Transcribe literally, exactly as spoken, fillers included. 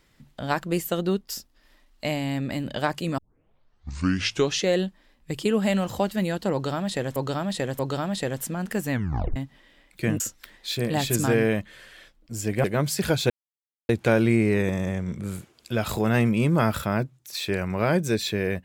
רק בהישרדות, הן רק עם ואשתו של, וכאילו הן הולכות ונהיות הולוגרמה של, הולוגרמה של, הולוגרמה של עצמן כזה. כן, ש, שזה זה גם, גם שיחה שהייתה לי לאחרונה עם אמא אחת, שאמרה את זה, ש...